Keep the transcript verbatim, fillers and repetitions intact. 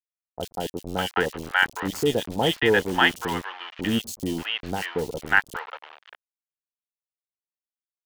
I for macro evolution. We say that microevolution leads to macroevolution.